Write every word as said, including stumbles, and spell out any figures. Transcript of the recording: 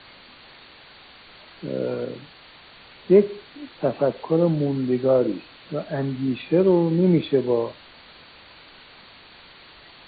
یک تفکر موندگاری و اندیشه رو نمیشه با